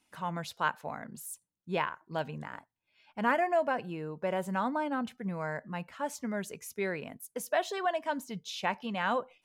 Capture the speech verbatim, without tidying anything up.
commerce platforms. Yeah, loving that. And I don't know about you, but as an online entrepreneur, my customers' experience, especially when it comes to checking out